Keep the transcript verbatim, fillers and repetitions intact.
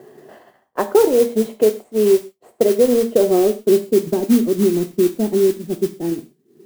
Ako riešiš, keď si v strede niečoho, proste dva dní od nemocnice a niečo sa ti stane?